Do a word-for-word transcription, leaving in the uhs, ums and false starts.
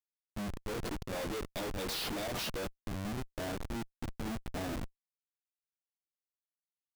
heutzutage auch als Schlafstörung